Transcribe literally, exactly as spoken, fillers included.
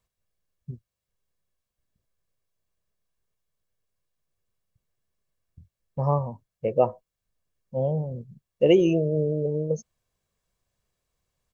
Ồ, thiệt không? Ừ. Để đi.